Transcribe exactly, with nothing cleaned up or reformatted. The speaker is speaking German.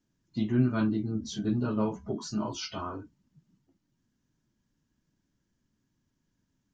Die dünnwandigen Zylinderlaufbuchsen aus Stahl.